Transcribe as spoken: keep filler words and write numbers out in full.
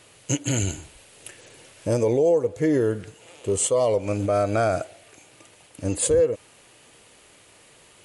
And the Lord appeared to Solomon by night, and said